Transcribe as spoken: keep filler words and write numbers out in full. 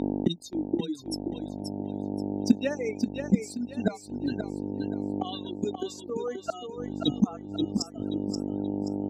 into loyalty. Today, today, today, uh, with the story of the prophet.